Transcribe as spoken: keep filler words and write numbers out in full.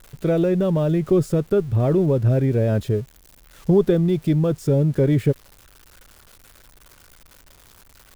છાત્રાલયના માલિકો સતત ભાડું વધારી રહ્યા છે. હું તેમની કિંમત સહન કરી શક